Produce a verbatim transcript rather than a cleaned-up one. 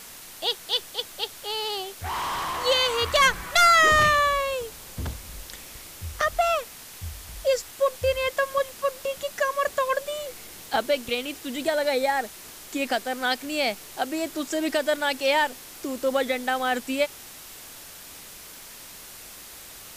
ये क्या? नहीं! अबे इस पुट्टी ने तो मुझ पुट्टी की कमर तोड़ दी। अबे ग्रैनी तुझे क्या लगा यार कि ये खतरनाक नहीं है? अबे ये तुझसे भी खतरनाक है यार, तू तो बस डंडा मारती है।